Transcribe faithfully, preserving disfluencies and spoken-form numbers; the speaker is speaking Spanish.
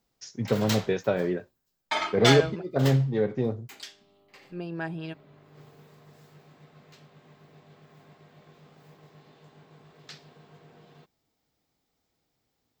y tomándote esta bebida. Pero claro, divertido también, divertido. Me imagino.